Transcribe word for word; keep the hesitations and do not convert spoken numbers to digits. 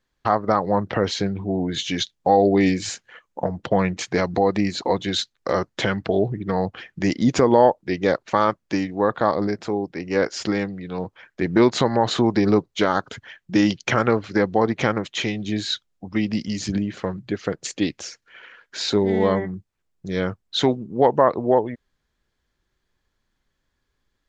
have that one person who is just always on point. Their bodies are just a tempo, you know. They eat a lot, they get fat, they work out a little, they get slim, you know. They build some muscle, they look jacked. They kind of, their body kind of changes really easily from different states. So, Mm. um, yeah. So what about what